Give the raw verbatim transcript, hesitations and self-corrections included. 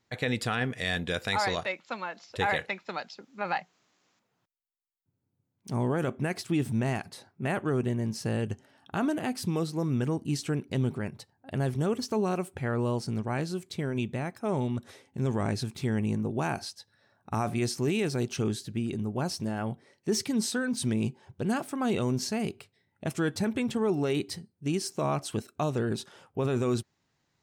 back anytime, and uh, thanks All right, a lot. Thanks so much. Take All care. right, thanks so much. Bye-bye. All right, up next we have Matt. Matt wrote in and said, I'm an ex-Muslim Middle Eastern immigrant, and I've noticed a lot of parallels in the rise of tyranny back home and the rise of tyranny in the West. Obviously, as I chose to be in the West now, this concerns me, but not for my own sake. After attempting to relate these thoughts with others, whether those